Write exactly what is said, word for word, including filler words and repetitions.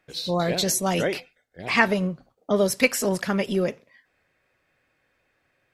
Or yeah, just like yeah. having all those pixels come at you at